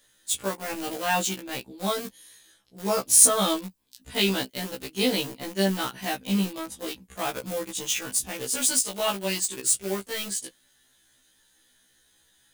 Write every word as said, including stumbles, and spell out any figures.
It's a program that allows you to make one lump sum payment in the beginning and then not have any monthly private mortgage insurance payments. There's just a lot of ways to explore things. To